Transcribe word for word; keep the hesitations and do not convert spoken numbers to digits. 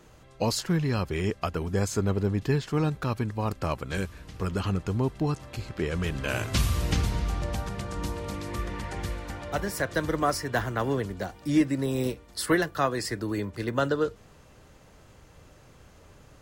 ඔස්ට්‍රේලියාවේ අද උදෑසන වන විට ශ්‍රී ලංකාවෙන් වාර්තා වන ප්‍රධානතම පුවත් කිහිපය මෙන්න. අද සැප්තැම්බර් මාසයේ දහ නව වෙනිදා ඊයේ දිනේ ශ්‍රී ලංකාවේ සිදුවීම් පිළිබඳව